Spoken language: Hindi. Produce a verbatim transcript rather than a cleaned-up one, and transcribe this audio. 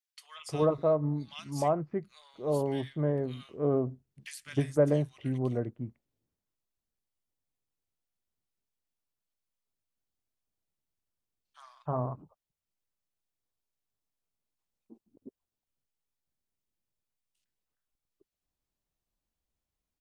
थोड़ा सा थोड़ा सा म- मानसिक मानसिक अ, अ, उसमें उसमें डिसबैलेंस थी डिसबैलेंस वो थी वो लड़की। लड़की। हाँ। हाँ।